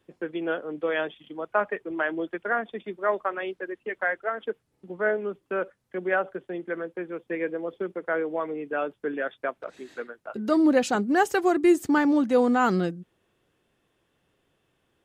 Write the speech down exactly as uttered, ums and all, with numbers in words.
să vină în doi ani și jumătate, în mai multe tranșe și vreau ca înainte de fiecare tranșă guvernul să trebuiască să implementeze o serie de măsuri pe care oamenii de altfel le așteaptă a fi implementate. Domnul Mureșan, dumneavoastră vorbiți mai mult de un an